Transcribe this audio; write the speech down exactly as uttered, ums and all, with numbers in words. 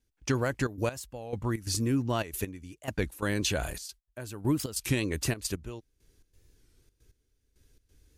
Director Wes Ball breathes new life into the epic franchise as a ruthless king attempts to build